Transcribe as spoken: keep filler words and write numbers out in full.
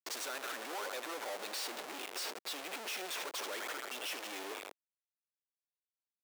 designed for your ever-evolving synth needs, so you can choose what's right for each of you